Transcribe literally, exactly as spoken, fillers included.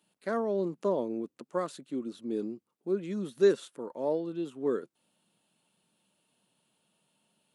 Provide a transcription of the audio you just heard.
Carol and Thong, with the prosecutor's men, will use this for all it is worth.